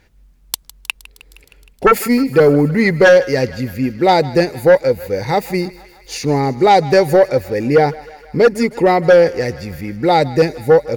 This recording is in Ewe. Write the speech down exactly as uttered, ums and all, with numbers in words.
Kofi ɖe wòɖoe be yeadzi vi blaade-vɔ-eve hafi srɔ̃a blaade-vɔ-evelia medi kura be yeadzi vi blaade-vɔ-etɔ̃lia.